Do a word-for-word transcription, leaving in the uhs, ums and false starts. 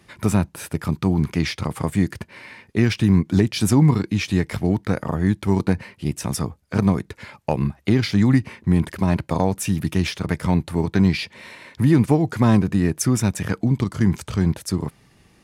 Das hat der Kanton gestern verfügt. Erst im letzten Sommer ist die Quote erhöht worden, jetzt also erneut. Am ersten Juli müssen die Gemeinden bereit sein, wie gestern bekannt worden ist. Wie und wo Gemeinden die zusätzlichen Unterkünfte können zur